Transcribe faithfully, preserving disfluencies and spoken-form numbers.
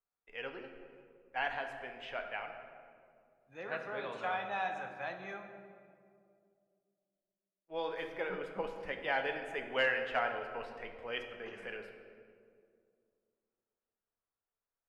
Italy, that has been shut down. They refer to China as a venue? Well, it's gonna, it was supposed to take, yeah, they didn't say where in China it was supposed to take place, but they just said it was